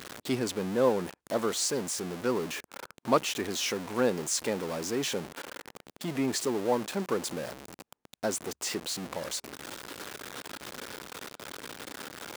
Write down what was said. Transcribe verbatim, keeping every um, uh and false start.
He has been known ever since in the village, much to his chagrin and scandalization, he being still a warm temperance man, as the tipsy parson.